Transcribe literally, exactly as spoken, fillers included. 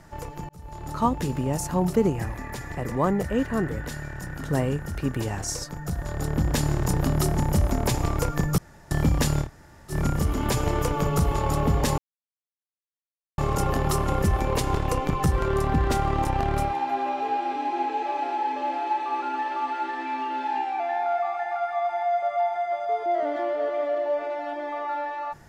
Call P B S Home Video at one eight hundred play P B S.